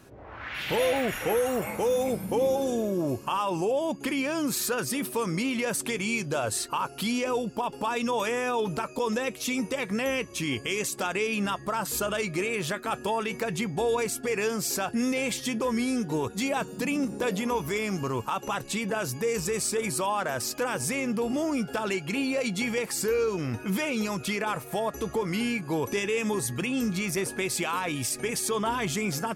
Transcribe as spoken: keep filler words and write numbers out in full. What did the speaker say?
Ho, ho, ho, ho! Alô, crianças e famílias queridas! Aqui é o Papai Noel da Conect Internet. Estarei na Praça da Igreja Católica de Boa Esperança neste domingo, dia trinta de novembro, a partir das dezesseis horas, trazendo muita alegria e diversão. Venham tirar foto comigo. Teremos brindes especiais, personagens na